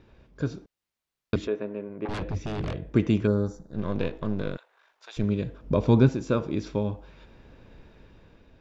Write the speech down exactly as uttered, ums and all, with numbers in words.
Because pictures and then they like to see like pretty girls and all that on the social media. But for girls itself is for